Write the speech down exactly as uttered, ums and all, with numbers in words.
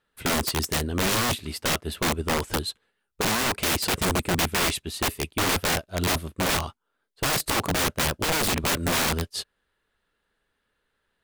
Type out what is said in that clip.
influences then. I mean, I usually start this way with authors, but in your case, I think we can be very specific. You have a, a love of noir. So let's talk about that. What is it about noir that's